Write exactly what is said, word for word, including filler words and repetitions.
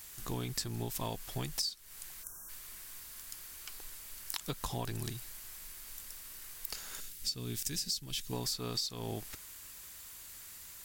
going to move our points accordingly. So if this is much closer, so